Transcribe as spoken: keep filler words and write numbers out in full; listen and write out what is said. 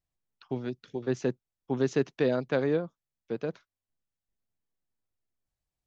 Trouver, trouver cette, trouver cette paix intérieure, peut-être?